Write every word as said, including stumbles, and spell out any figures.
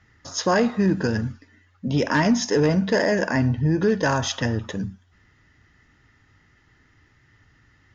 zwei Hügeln, die einst eventuell einen Hügel darstellten.